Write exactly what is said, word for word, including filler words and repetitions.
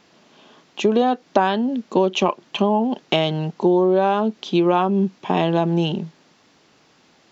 Julia Tan Goh Chok Tong and Gaurav Kripalani